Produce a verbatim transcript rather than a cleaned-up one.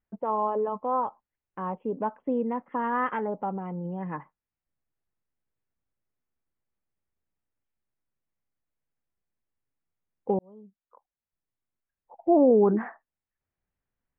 จรแล้วก็อ่าฉีดวัคซีนนะคะอะไรประมาณนี้อะค่ะโอ้ยขู่นะ